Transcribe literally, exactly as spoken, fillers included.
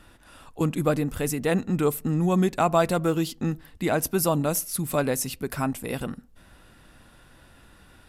Und über den Präsidenten dürften nur Mitarbeiter berichten, die als besonders zuverlässig bekannt wären.